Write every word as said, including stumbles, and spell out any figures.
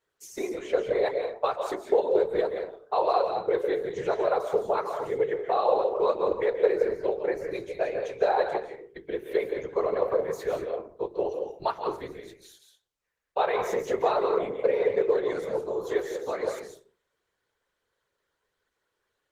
Cínio Xavier participou do evento, ao lado do prefeito de Jacaraçu, Márcio Lima de Paula, quando representou o presidente da entidade e prefeito de Coronel Fabriciano, doutor Marcos Vinícius, para incentivar o empreendedorismo dos gestores.